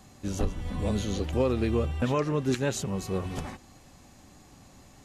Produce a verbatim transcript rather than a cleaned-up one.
Oni su zatvorili gore. Ne možemo da iznesemo sve.